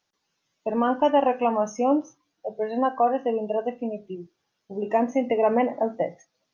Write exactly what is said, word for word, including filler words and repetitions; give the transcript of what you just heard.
Per manca de reclamacions, el present acord esdevindrà definitiu, publicant-se íntegrament el text.